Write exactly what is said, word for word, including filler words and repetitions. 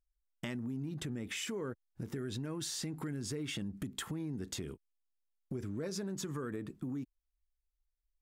And we need to make sure that there is no synchronization between the two. With resonance averted, we